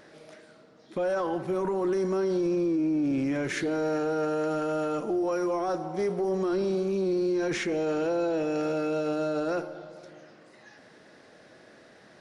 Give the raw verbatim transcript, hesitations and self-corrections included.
فيغفر لمن يشاء ويعذب من يشاء